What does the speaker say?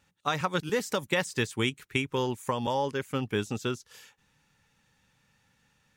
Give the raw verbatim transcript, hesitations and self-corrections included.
I have a list of guests this week, people from all different businesses.